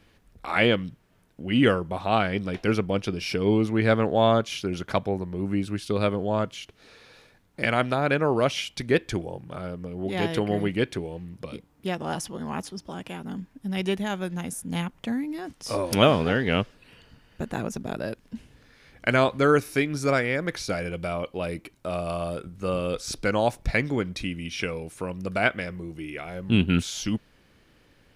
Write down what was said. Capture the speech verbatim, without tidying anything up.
I am, we are behind. Like, there's a bunch of the shows we haven't watched. There's a couple of the movies we still haven't watched. And I'm not in a rush to get to them. Um, we'll yeah, get to them when we get to them. But yeah, the last one we watched was Black Adam. And I did have a nice nap during it. Oh, well, there you go. But that was about it. And now there are things that I am excited about, like uh, the spinoff Penguin T V show from the Batman movie. I am mm-hmm. super